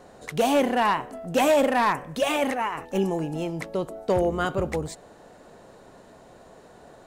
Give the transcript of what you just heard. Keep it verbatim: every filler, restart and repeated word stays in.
¡Guerra! ¡Guerra! ¡Guerra! El movimiento toma proporciones.